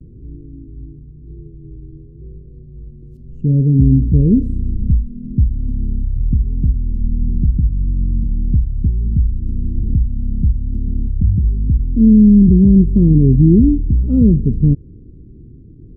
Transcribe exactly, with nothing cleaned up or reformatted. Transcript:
Shelving in place. And one final view of the front.